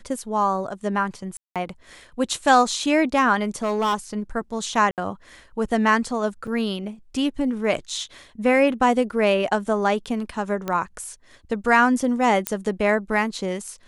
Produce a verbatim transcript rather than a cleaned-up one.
precipitous wall of the mountainside, which fell sheer down until lost in purple shadow, with a mantle of green, deep and rich, varied by the gray of the lichen-covered rocks, the browns and reds of the bare branches,